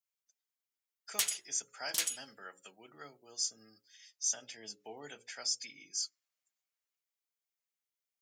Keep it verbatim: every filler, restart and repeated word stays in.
Cook is a private member of the Woodrow Wilson Center's Board of Trustees.